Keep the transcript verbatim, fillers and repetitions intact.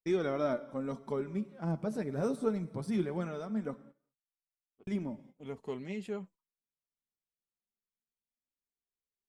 digo la verdad, con los colmillos... Ah, pasa que las dos son imposibles. Bueno, dame los... Limo. Los colmillos.